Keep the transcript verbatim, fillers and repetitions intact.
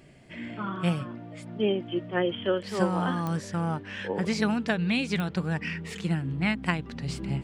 あ、ええ、明治大正昭和。そうそう、私本当は明治の男が好きなのね、タイプとして。